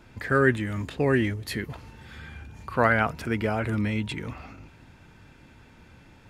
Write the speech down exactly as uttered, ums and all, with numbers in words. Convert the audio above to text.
encourage you, implore you to cry out to the God who made you.